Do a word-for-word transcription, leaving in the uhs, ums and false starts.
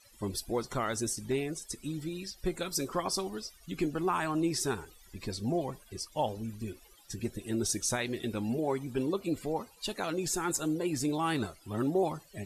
From sports cars and sedans to E Vs, pickups, and crossovers, you can rely on Nissan, because more is all we do. To get the endless excitement and the more you've been looking for, check out Nissan's amazing lineup. Learn more at